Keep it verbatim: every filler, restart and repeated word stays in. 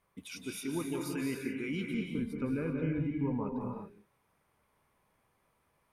что сегодня в Совете Гаити представляют ее дипломаты.